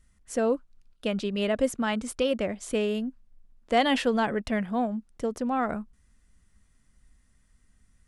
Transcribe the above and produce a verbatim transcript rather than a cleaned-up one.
So Genji made up his mind to stay there, saying, "Then I shall not return home till tomorrow."